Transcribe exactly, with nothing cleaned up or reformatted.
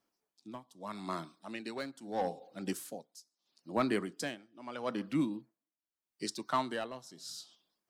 Not one man. I mean, they went to war and they fought. And when they return, normally what they do is to count their losses.